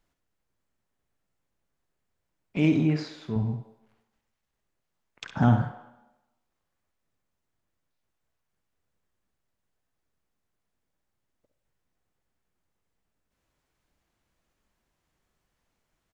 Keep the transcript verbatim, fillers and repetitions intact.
Isso. Ah,